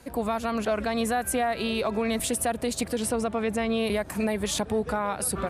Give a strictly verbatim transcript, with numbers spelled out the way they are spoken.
Uważam, że organizacja i ogólnie wszyscy artyści, którzy są zapowiedzeni, jak najwyższa półka, super.